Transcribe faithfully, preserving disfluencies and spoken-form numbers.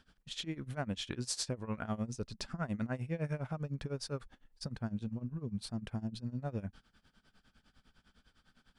She vanishes several hours at a time, and I hear her humming to herself, sometimes in one room, sometimes in another.